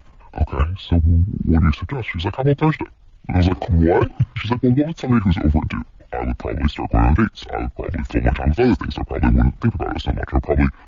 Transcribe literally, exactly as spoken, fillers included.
Okay, so what do you suggest? She's like, how about Thursday? And I was like, what? She's like, well, what would somebody who's over it do? I would probably start going on dates. I would probably fill my time with other things. I probably wouldn't think about it so much. I'd probably